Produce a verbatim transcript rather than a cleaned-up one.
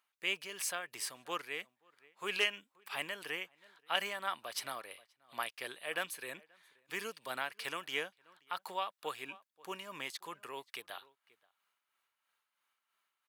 ᱯᱮᱜᱮᱞ ᱥᱟ ᱰᱤᱥᱮᱢᱵᱚᱨ ᱨᱮ ᱦᱩᱭᱞᱮᱱ ᱯᱷᱟᱭᱱᱮᱞ ᱨᱮ ᱟᱨᱮᱭᱟᱱᱟᱜ ᱵᱟᱪᱷᱱᱟᱣ ᱨᱮ ᱢᱟᱭᱠᱮᱞ ᱮᱰᱟᱢᱥ ᱨᱮᱱ ᱵᱤᱨᱩᱫ ᱵᱟᱱᱟᱨ ᱠᱷᱮᱞᱳᱰᱤᱭᱟᱹ ᱟᱠᱚᱣᱟᱜ ᱯᱟᱹᱦᱤᱞ ᱯᱩᱱᱭᱟᱹ ᱢᱮᱪ ᱠᱚ ᱰᱨᱚ ᱠᱮᱫᱟ ᱾